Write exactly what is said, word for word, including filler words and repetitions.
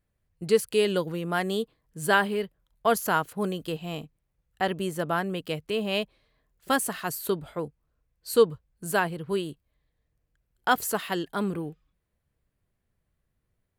جس کے لغوی معنی ظاہر اور صاف ہونے کے ہیں عربی زبان میں کہتے ہیں فصح الصبح صبح ظاہر ہوئی، افصح الامر